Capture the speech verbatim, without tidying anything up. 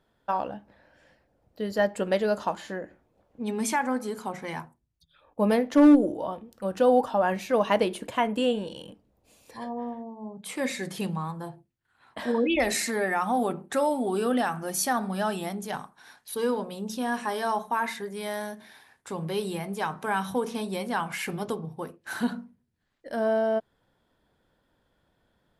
到了，对，在准备这个考试。你们下周几考试呀？我们周五，我周五考完试，我还得去看电影。哦，确实挺忙的。我也是，然后我周五有两个项目要演讲，所以我明天还要花时间准备演讲，不然后天演讲什么都不会。呃，